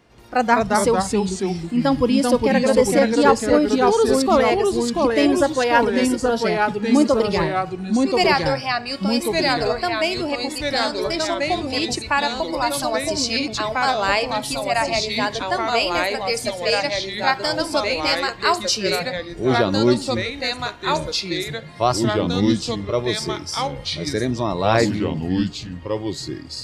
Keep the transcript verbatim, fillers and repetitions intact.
para dar para seu auxílio. Seu então, por isso, então, eu quero isso, agradecer eu aqui ao apoio de todos os colegas que têm nos apoiado nesse projeto. Muito obrigado. Muito o vereador Reamilton, esse vereador também do Republicano, deixou um convite para a população assistir a uma live que será realizada também nesta terça-feira, tratando sobre o tema autismo. Hoje à noite, hoje à noite para vocês. Nós teremos uma live hoje à noite para vocês.